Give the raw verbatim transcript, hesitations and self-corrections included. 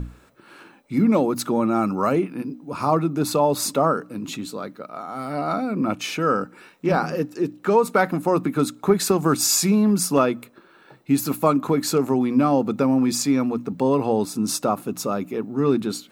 you know what's going on, right? And how did this all start? And she's like, I'm not sure. Yeah, it, it goes back and forth because Quicksilver seems like he's the fun Quicksilver we know, but then when we see him with the bullet holes and stuff, it's like it really just